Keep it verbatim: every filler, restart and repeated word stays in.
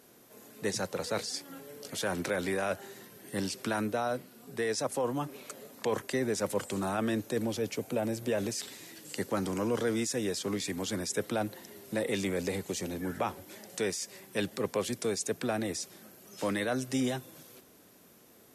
desatrasarse. O sea, en realidad el plan da de esa forma porque desafortunadamente hemos hecho planes viales que cuando uno los revisa, y eso lo hicimos en este plan, el nivel de ejecución es muy bajo. Entonces, el propósito de este plan es poner al día